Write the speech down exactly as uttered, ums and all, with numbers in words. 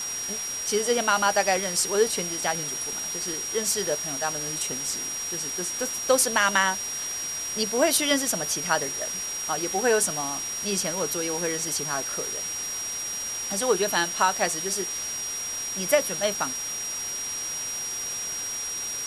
其实这些妈妈大概认识，我是全职家庭主妇嘛，就是认识的朋友大部分都是全职，就是都是都都是妈妈。你不会去认识什么其他的人，啊，也不会有什么。你以前如果做业务会认识其他的客人，可是我觉得反正 podcast 就是你在准备访。